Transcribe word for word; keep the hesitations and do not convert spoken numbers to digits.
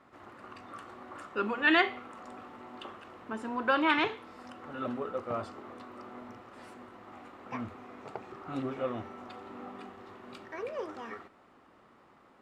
Lembutnya nih, masih mudanya nih. Ada lembut, ada keras. Hmm. Lembut kalau.